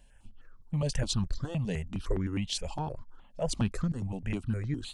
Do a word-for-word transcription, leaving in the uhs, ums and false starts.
We must have some plan laid before we reach the hall, else my coming will be of no use.